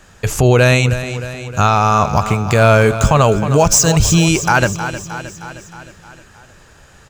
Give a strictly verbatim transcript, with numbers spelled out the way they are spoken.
fourteen. Um, I can go Connor Watson here. Adam.